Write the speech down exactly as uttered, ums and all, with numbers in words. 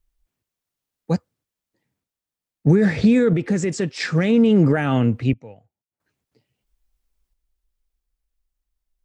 What? We're here because it's a training ground, people.